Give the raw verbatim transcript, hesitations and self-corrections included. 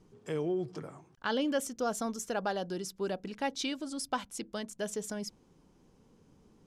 é outra. Além da situação dos trabalhadores por aplicativos, os participantes da sessão